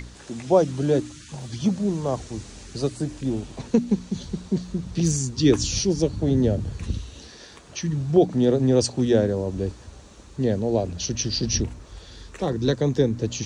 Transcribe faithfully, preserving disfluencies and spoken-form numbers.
Бать, блядь, въебу нахуй зацепил. Пиздец, что за хуйня? Чуть бок мне не расхуярило, блядь. Не, ну ладно, шучу, шучу. Так, для контента чуть-чуть.